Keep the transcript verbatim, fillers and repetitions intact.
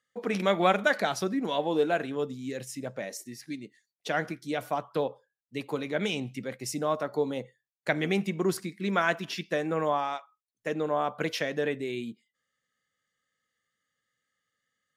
Prima, guarda caso, di nuovo dell'arrivo di Yersinia Pestis, quindi c'è anche chi ha fatto dei collegamenti, perché si nota come cambiamenti bruschi climatici tendono a tendono a precedere dei